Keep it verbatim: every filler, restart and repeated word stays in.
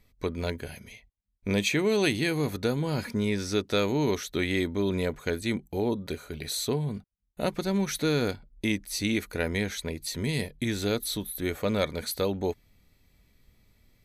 под ногами. Ночевала Ева в домах не из-за того, что ей был необходим отдых или сон, а потому что идти в кромешной тьме из-за отсутствия фонарных столбов